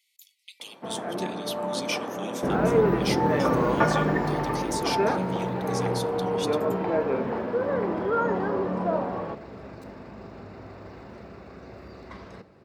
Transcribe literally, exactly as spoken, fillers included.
Dort besuchte er das musische Wolfram-von-Eschenbach-Gymnasium und hatte klassischen Klavier- und Gesangsunterricht.